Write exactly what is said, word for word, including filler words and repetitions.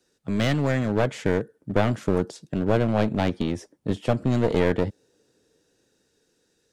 A man wearing a red shirt, brown shorts, and red and white Nikes is jumping in the air to